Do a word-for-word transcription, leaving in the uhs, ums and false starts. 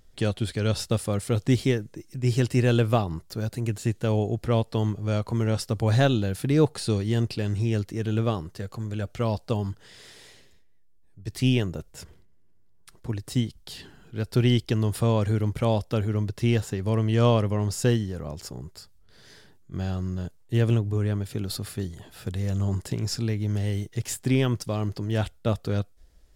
att du ska rösta för, för att det är helt, det är helt irrelevant, och jag tänker inte sitta och, och prata om vad jag kommer rösta på heller, för det är också egentligen helt irrelevant. Jag kommer vilja prata om beteendet, politik, retoriken de för, hur de pratar, hur de beter sig, vad de gör och vad de säger och allt sånt. Men jag vill nog börja med filosofi, för det är någonting som ligger mig extremt varmt om hjärtat, och jag